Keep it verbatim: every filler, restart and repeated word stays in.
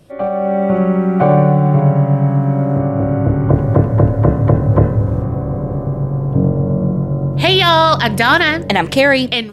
Hey y'all, I'm Donna. And I'm Carrie. And